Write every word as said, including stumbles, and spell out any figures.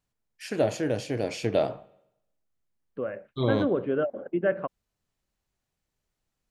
是的，是的，是的，是的，对，但是嗯。我觉得可以在考